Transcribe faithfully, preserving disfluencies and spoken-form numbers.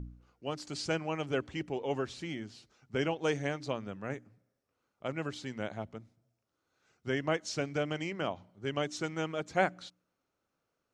wants to send one of their people overseas, they don't lay hands on them, right? I've never seen that happen. They might send them an email. They might send them a text.